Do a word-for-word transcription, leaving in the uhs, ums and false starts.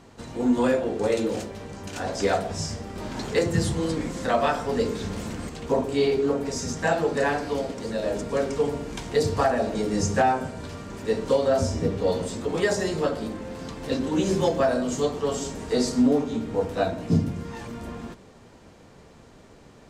Un nuevo vuelo a Chiapas. Este es un trabajo de equipo, porque lo que se está logrando en el aeropuerto es para el bienestar de todas y de todos. Y como ya se dijo aquí, el turismo para nosotros es muy importante.